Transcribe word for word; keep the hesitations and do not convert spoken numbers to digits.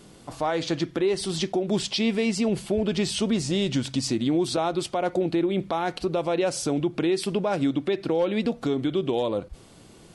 A faixa de preços de combustíveis e um fundo de subsídios que seriam usados para conter o impacto da variação do preço do barril do petróleo e do câmbio do dólar.